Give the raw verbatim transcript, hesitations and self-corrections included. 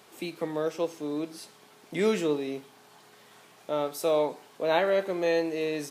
feed commercial foods, usually. Uh, so what I recommend is